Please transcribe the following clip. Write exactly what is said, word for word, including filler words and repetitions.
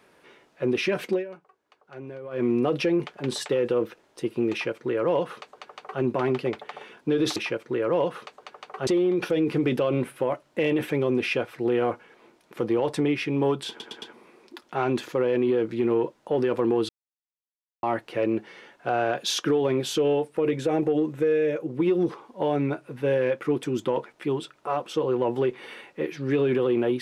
in the shift layer, and now I'm nudging instead of taking the shift layer off and banking. Now this is the shift layer off. And same thing can be done for anything on the shift layer, for the automation modes, and for any of, you know, all the other modes mark in uh, scrolling. So for example, the wheel on the Pro Tools dock feels absolutely lovely. It's really, really nice.